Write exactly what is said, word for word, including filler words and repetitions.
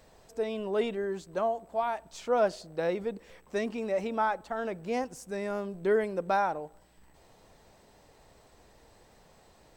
leaders don't quite trust David, thinking that he might turn against them during the battle.